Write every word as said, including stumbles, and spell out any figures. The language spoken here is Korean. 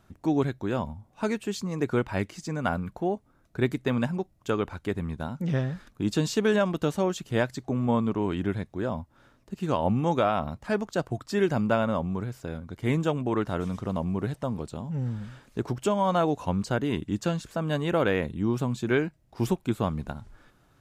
입국을 했고요. 화교 출신인데 그걸 밝히지는 않고 그랬기 때문에 한국 국적을 받게 됩니다. 예. 이천십일 년부터 서울시 계약직 공무원으로 일을 했고요. 특히 그 업무가 탈북자 복지를 담당하는 업무를 했어요. 그러니까 개인정보를 다루는 그런 업무를 했던 거죠. 음. 국정원하고 검찰이 이천십삼 년 일월에 유우성 씨를 구속 기소합니다.